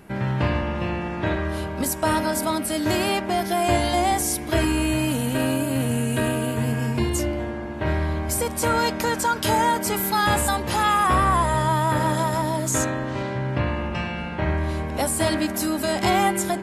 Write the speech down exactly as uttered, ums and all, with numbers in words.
Mes paroles vont te libérer l'esprit. Si tu écoutes ton cœur, tu feras en passe vers celle qui tu veux être.